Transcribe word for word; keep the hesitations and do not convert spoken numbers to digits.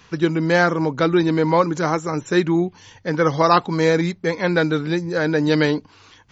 ɗo jonde maire mo gallude ñeme mawɗo mi tawi Hassan Seydou e nder hoorako maire ɓen enda nder enda ñeme